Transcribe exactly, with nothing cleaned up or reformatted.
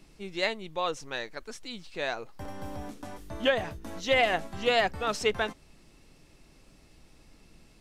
Így ennyi, bazd meg, hát ezt így kell. Yeah, yeah, yeah, nagyon szépen.